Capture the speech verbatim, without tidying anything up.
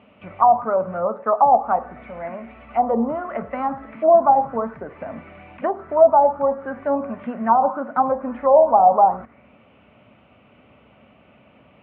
There's off-road modes for all types of terrain, and the new advanced four by four system. This four by four system can keep novices under control while allowing